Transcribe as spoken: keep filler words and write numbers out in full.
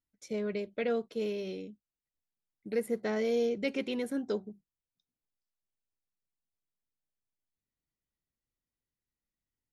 Chévere, pero qué receta de, de qué tienes antojo.